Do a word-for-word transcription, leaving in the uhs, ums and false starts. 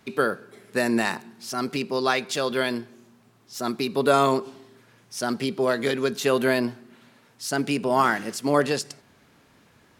deeper than that. Some people like children. Some people don't. Some people are good with children. Some people aren't. It's more just